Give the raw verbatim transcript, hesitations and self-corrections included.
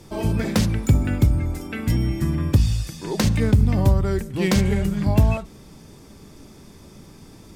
Broken heart again. Broken heart.